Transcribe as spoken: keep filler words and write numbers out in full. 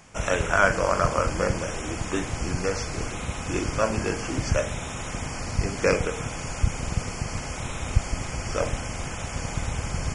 I had one of our members, he big industry, he committed suicide in Calcutta. Some